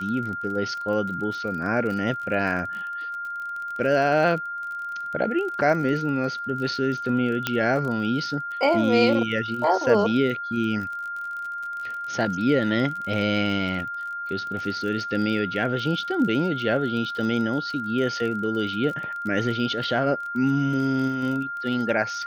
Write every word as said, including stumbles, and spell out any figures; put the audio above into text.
pela escola do Bolsonaro, né, para para para brincar mesmo. Nossos professores também odiavam isso, É e mesmo, a gente é louco. sabia que sabia, né, é, que os professores também odiavam, a gente também odiava, a gente também não seguia essa ideologia, mas a gente achava muito engraçado